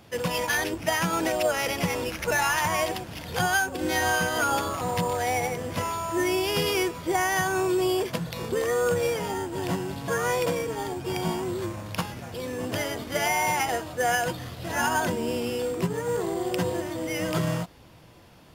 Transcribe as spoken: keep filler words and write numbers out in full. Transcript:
And found a word and then we cried, oh no, and please tell me, will we ever find it again in the depths of Hollywood?